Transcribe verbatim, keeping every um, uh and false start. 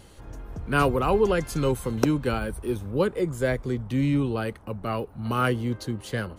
Now, what I would like to know from you guys is what exactly do you like about my YouTube channel?